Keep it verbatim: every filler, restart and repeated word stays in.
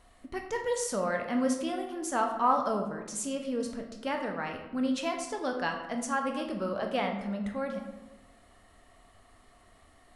He picked up his sword and was feeling himself all over to see if he was put together right when he chanced to look up and saw the Gigaboo again coming toward him.